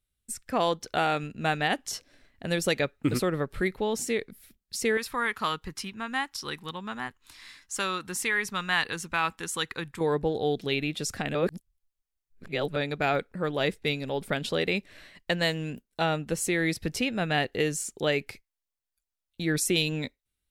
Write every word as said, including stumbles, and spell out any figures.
It's called um, Mamet, and there's like a, mm-hmm. a sort of a prequel ser- series for it called Petite Mamet, like Little Mamet. So the series Mamet is about this like adorable old lady just kind of yelling about her life being an old French lady. And then um, the series Petite Mamet is like you're seeing